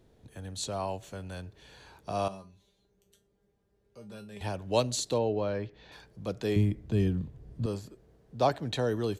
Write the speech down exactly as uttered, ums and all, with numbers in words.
and himself, and then um, and then they had one stowaway, but they they the documentary really